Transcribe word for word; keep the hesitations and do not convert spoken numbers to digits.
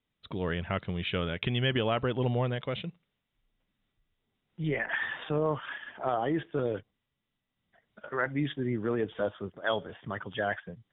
glory, and how can we show that? Can you maybe elaborate a little more on that question? Yeah. So uh, I used to, I used to be really obsessed with Elvis, Michael Jackson.